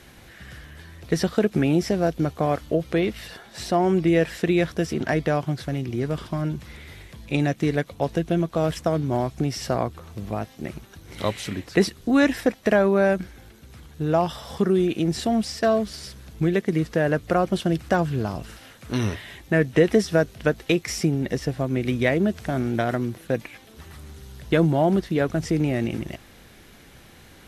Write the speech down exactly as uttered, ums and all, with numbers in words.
Dis 'n groep mense wat mekaar ophef, saam deur vreugdes en uitdagings van die lewe gaan en natuurlik altyd by mekaar staan, maak nie saak wat nie. Absoluut. Dis oorvertroue, lag, groei en soms selfs moeilike liefde. Hulle praat ons van die tough love. Mm. Nou dit is wat wat ek sien is 'n familie. Jy moet kan daarom vir jou ma moet vir jou kan sê nee nee nee.